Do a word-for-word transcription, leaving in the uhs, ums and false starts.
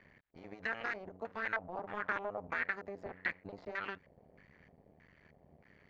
ఈ విధంగా ఇరుక్కుపోయిన బోర్ మోటార్లను బయటకు తీసే టెక్నీషియన్లు